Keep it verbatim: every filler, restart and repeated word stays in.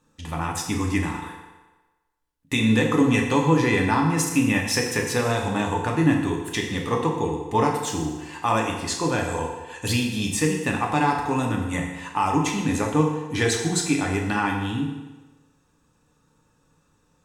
v dvanácti hodinách. Tinde kromě toho, že je náměstkyně sekce celého mého kabinetu, včetně protokolu, poradců, ale i tiskového, řídí celý ten aparát kolem mě a ručí mi za to, že schůzky a jednání